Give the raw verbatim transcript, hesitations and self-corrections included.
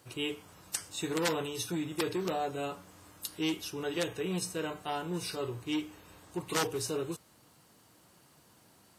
che si trovava negli studi di Pietro Prada e su una diretta Instagram ha annunciato che purtroppo è stata